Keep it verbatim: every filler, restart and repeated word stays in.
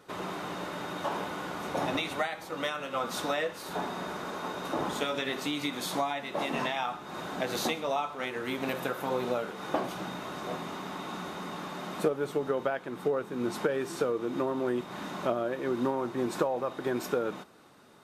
And these racks are mounted on sleds so that it's easy to slide it in and out as a single operator, even if they're fully loaded. So this will go back and forth in the space, so that normally uh, it would normally be installed up against the